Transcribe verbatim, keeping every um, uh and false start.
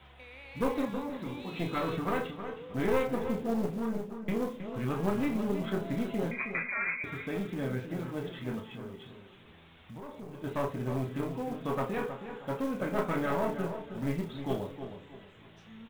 Доктор Браун, очень хороший врач, но вероятно, в полный период превозмогли душу целителя и составителя растительных членов человечества. Бросов записал передовым стрелком в тот отряд, который тогда формировался вблизи Пскова.